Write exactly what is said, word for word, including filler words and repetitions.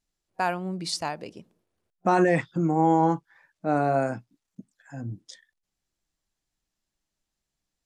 برامون بیشتر بگین. بله، ما